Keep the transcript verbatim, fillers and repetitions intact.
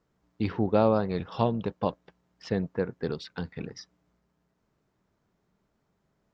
y jugaba en el Home Depot Center de Los Ángeles.